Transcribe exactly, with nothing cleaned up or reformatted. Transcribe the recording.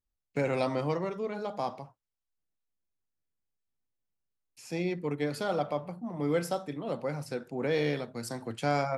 Pero la mejor verdura es la papa. Sí, porque, o sea, la papa es como muy versátil, ¿no? La puedes hacer puré, la puedes sancochar.